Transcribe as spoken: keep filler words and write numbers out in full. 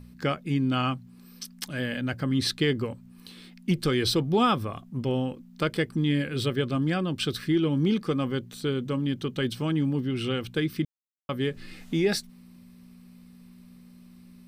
i na, na Kamińskiego. I to jest obława, bo tak jak mnie zawiadamiano przed chwilą, Milko nawet do mnie tutaj dzwonił, mówił, że w tej chwili jest